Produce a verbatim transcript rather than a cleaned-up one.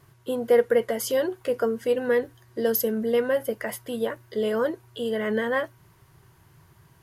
Interpretación que confirman los emblemas de Castilla, León y Granada.